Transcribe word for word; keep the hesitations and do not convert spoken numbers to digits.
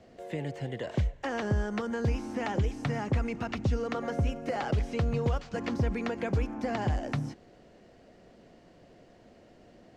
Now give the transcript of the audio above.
Finna turn it up. Uh, Mona Lisa, Lisa, got me papi chulo mamacita, mixing you up like I'm serving margaritas.